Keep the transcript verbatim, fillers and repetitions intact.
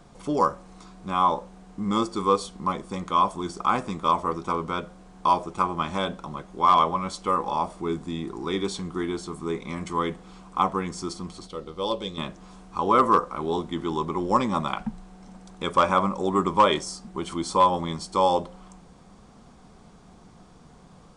four. Now, most of us might think off, at least I think off right off the top of bed, off the top of my head. I'm like, wow, I want to start off with the latest and greatest of the Android operating systems to start developing in. However, I will give you a little bit of warning on that. If I have an older device, which we saw when we installed